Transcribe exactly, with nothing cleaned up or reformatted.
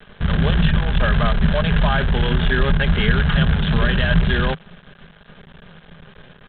The wind chills are about twenty-five below zero. I think the air temp is right at zero.